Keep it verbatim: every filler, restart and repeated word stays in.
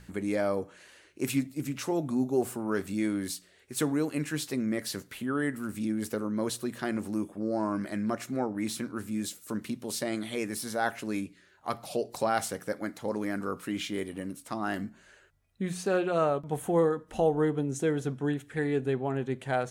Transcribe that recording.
video. If you if you troll Google for reviews, it's a real interesting mix of period reviews that are mostly kind of lukewarm and much more recent reviews from people saying, hey, this is actually a cult classic that went totally underappreciated in its time. You said uh, before Paul Reubens, there was a brief period they wanted to cast